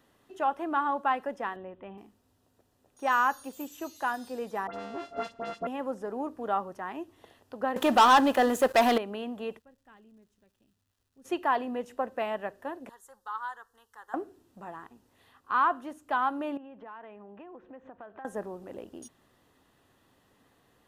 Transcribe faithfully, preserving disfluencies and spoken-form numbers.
चौथे महाउपाय को जान लेते हैं। क्या आप किसी शुभ काम के लिए जा रहे हैं, वो जरूर पूरा हो जाए, तो घर के बाहर निकलने से पहले मेन गेट पर काली मिर्च रखें। उसी काली मिर्च पर पैर रखकर घर से बाहर अपने कदम बढ़ाएं। आप जिस काम में लिए जा रहे होंगे उसमें सफलता जरूर मिलेगी।